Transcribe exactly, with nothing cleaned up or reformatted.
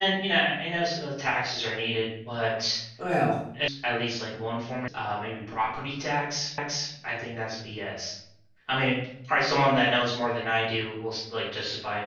And, you know, I know some of the taxes are needed, but it's at least like one form, uh, maybe property tax. I think that's B S. I mean, probably someone that knows more than I do will like justify